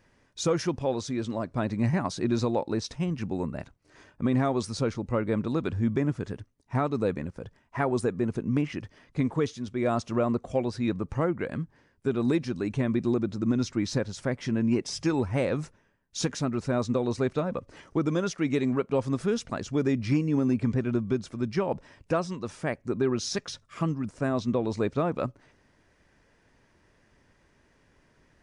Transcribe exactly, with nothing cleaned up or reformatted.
Social policy isn't like painting a house. It is a lot less tangible than that. I mean, how was the social program delivered? Who benefited? How did they benefit? How was that benefit measured? Can questions be asked around the quality of the program that allegedly can be delivered to the ministry's satisfaction and yet still have six hundred thousand dollars left over? Were the ministry getting ripped off in the first place? Were there genuinely competitive bids for the job? Doesn't the fact that there is six hundred thousand dollars left over